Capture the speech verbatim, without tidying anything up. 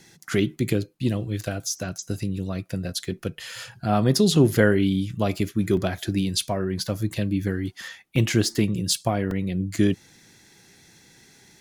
great, because, you know, if that's that's the thing you like, then that's good. But um, it's also very, like, if we go back to the inspiring stuff, it can be very interesting, inspiring, and good